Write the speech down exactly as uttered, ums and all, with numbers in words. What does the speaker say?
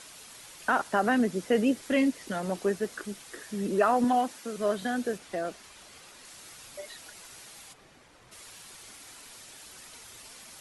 Ah, está bem, mas isso é diferente, isso não é uma coisa que, que almoças ou jantas, certo?